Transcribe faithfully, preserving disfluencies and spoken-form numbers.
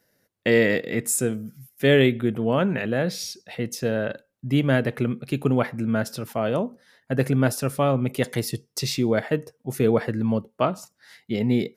اتس فيري جود وان. علاش؟ حيت ديما هذاك الم... كيكون واحد الماستر فايل، هذاك الماستر فايل ما كيقيسو حتى شي واحد، وفيه واحد المود باس. يعني